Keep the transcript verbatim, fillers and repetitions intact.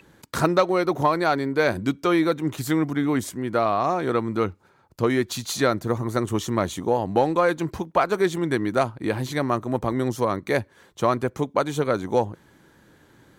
간다고 해도 과언이 아닌데 늦더위가 좀 기승을 부리고 있습니다. 여러분들 더위에 지치지 않도록 항상 조심하시고 뭔가에 좀 푹 빠져 계시면 됩니다. 이 한 시간만큼은 박명수와 함께 저한테 푹 빠지셔가지고